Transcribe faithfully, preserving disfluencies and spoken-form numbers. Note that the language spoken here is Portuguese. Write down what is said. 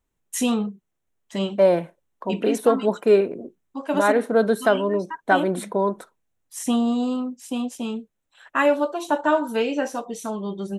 Sim, sim. É, E compensou principalmente porque porque você vários produtos vai estavam no, gastar estavam em tempo. desconto. Sim, sim, sim. Ah, eu vou testar talvez essa opção do, dos